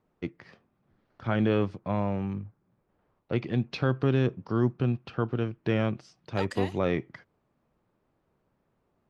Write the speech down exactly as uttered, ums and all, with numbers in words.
like kind of um like interpretive group interpretive dance type of Okay. like